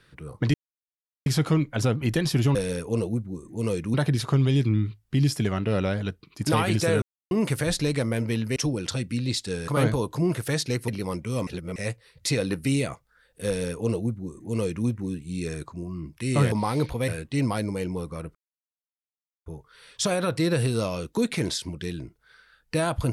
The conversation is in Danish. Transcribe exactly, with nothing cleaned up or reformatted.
dør. Men det er så kun, altså i den situation, øh, under, udbud, under et udbud, der kan de så kun vælge den billigste leverandør, eller, eller de tre Nej, billigste leverandører? Nej, kommunen kan fastlægge, at man vil vælge to eller tre billigste. Kom okay. an på, at kommunen kan fastlægge, hvor leverandører man kan til at levere øh, under, udbud, under et udbud i øh, kommunen. Det er okay. jo mange private, det er en meget normal måde at gøre det på. Så er der det, der hedder godkendelsesmodellen. Der er